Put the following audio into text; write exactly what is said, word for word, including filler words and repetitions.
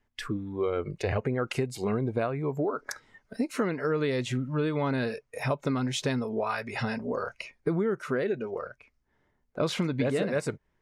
to uh, to helping our kids learn the value of work? I think from an early age, you really want to help them understand the why behind work, that we were created to work. That was from the beginning. That's a, that's a